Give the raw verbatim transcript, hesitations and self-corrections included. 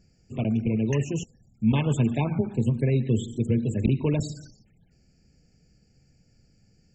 para micronegocios, manos al campo, que son créditos de proyectos agrícolas,